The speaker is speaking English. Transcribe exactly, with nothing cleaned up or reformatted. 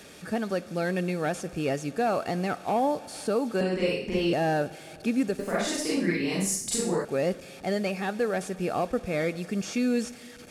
You kind of like learn a new recipe as you go, and they're all so good. They they uh, give you the freshest ingredients to work with, and then they have the recipe all prepared. You can choose